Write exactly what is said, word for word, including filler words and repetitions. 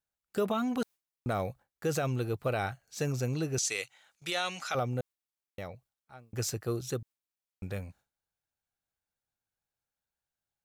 गोबां बोसोरनि उनाव गोजाम लोगोफोरा जोंजों लोगोसे ब्याम खालामनो फैनायाव आं गोसोखौ जोबोद मोजां मोनदों।